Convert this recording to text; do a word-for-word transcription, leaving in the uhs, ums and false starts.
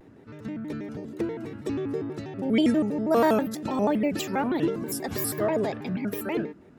We loved all your drawings of Scarlet and her friend.